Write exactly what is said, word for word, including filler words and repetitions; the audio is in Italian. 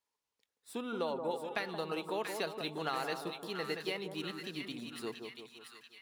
Sul logo pendono ricorsi al tribunale su chi ne detiene i diritti di utilizzo.